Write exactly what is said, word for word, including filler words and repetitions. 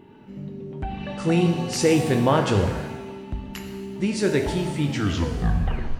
Clean, safe and modular. These are the key features of them.